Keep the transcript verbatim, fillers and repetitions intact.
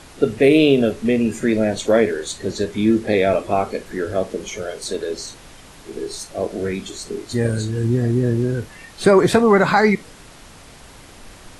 the bane of many freelance writers, because if you pay out of pocket for your health insurance, it is it is outrageously expensive. Yeah, yeah, yeah, yeah, yeah. So if someone were to hire you